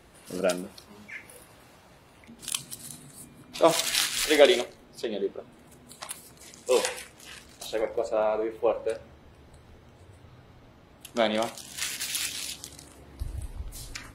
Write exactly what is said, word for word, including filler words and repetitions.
Prendo. Oh, regalino, segna libro. Oh, c'è qualcosa di più forte? Vieni, va.